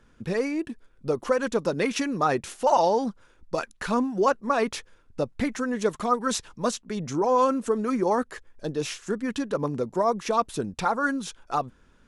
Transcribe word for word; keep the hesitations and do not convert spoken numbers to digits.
Paid, the credit of the nation might fall, but come what might, the patronage of Congress must be drawn from New York and distributed among the grog shops and taverns of